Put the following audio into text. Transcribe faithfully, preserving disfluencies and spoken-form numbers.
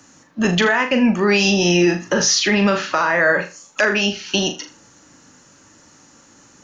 The dragon breathed a stream of fire thirty feet